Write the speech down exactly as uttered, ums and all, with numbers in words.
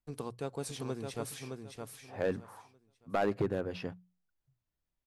تغطيها كويس عشان ما تنشفش. حلو. بعد كده يا باشا.